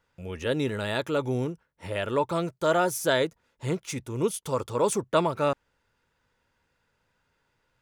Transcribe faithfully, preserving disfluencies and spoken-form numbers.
म्हज्या निर्णयाक लागून हेर लोकांक तरास जायत हें चिंतूनच थरथरो सुट्टा म्हाका.